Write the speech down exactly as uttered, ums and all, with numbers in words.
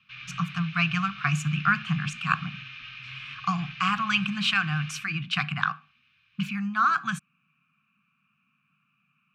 of the regular price of the Earthtenders Academy. I'll add a link in the show notes for you to check it out. If you're not listening